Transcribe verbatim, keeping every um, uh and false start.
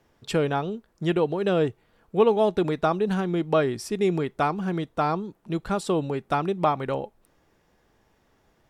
Trời nắng, nhiệt độ mỗi nơi. Wollongong từ mười tám đến hai mươi bảy, Sydney mười tám đến hai mươi tám, Newcastle mười tám đến ba mươi độ.